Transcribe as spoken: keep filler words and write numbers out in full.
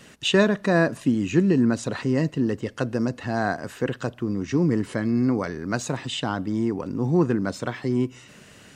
شارك في جل المسرحيات التي قدمتها فرقة نجوم الفن والمسرح الشعبي والنهوض المسرحي